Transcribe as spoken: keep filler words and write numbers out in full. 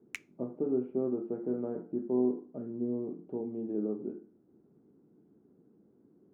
After the show the second night, people I knew told me they loved it.